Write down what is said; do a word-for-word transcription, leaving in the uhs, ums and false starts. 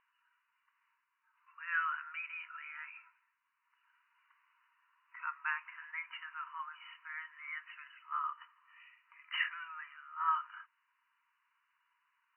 Well, immediately I come back to the nature of the Holy Spirit, and the answer is love. To truly love.